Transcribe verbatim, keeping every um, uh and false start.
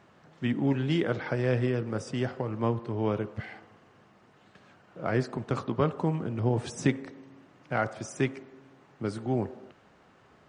بيقول لي الحياة هي المسيح والموت هو ربح. عايزكم تاخدوا بالكم ان هو في السجن، قاعد في السجن مسجون،